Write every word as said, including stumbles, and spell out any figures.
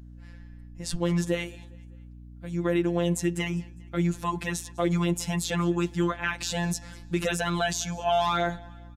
It's Wednesday. Are you ready to win today? Are you focused? Are you intentional with your actions? Because unless you are,